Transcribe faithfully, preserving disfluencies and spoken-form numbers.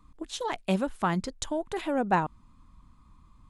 What shall I ever find to talk to her about?